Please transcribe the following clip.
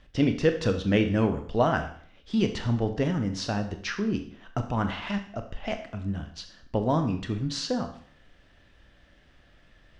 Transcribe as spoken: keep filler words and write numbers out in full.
Timmy Tiptoes made no reply. He had tumbled down inside the tree upon half a peck of nuts belonging to himself.